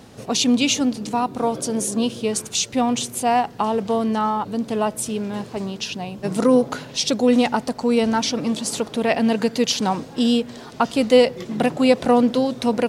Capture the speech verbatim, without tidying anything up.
osiemdziesiąt dwa procent z nich jest w śpiączce albo na wentylacji mechanicznej. Wróg szczególnie atakuje naszą infrastrukturę energetyczną, i, a kiedy brakuje prądu, to brakuje